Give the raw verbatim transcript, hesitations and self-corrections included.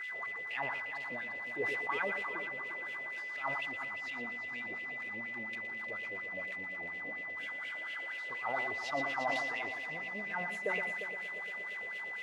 So I was so